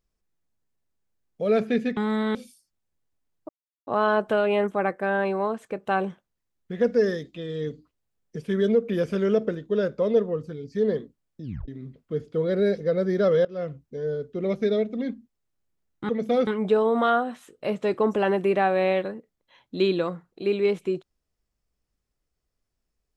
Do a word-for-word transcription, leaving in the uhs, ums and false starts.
Hola, Stacy. Mm, ah, todo bien por acá. ¿Y vos qué tal? Fíjate que estoy viendo que ya salió la película de Thunderbolts en el cine. Y pues tengo gana- ganas de ir a verla. Eh, ¿tú la vas a ir a ver también? ¿Cómo estás? Mm, Yo más estoy con planes de ir a ver Lilo, Lilo y Stitch.